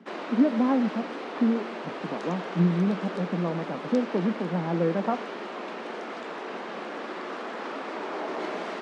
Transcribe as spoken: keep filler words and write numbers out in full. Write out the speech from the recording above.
เรียกได้นะครับคือจะบอกว่ามีนี้นะครับเราจำลองมาจากประเทศสวิตเซอร์แลนด์เลยนะครับ